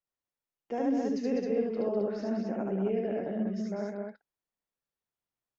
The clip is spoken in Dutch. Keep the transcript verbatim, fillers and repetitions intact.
Tijdens de Tweede Wereldoorlog zijn de geallieerden erin geslaagd